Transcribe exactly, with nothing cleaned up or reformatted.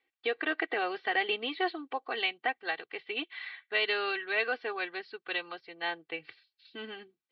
Yo creo que te va a gustar. Al inicio es un poco lenta, claro que sí, pero luego se vuelve súper emocionante.